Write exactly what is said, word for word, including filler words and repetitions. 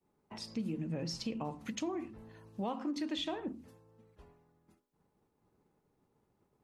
at the University of Pretoria. Welcome to the show.